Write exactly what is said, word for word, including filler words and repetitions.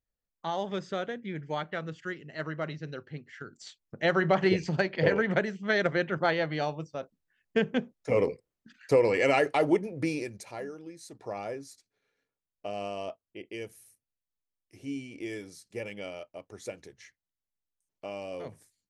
all of a sudden you'd walk down the street and everybody's in their pink shirts. Everybody's yeah, like, totally. everybody's a fan of Inter Miami all of a sudden. Totally. Totally. And I, I wouldn't be entirely surprised uh, if he is getting a, a percentage of, oh.